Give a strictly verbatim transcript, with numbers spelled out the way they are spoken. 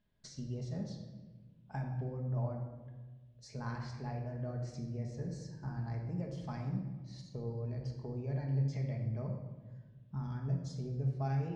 css. Import dot slash slider dot css, and I think it's fine. So let's go here and let's hit enter, and let's save the file.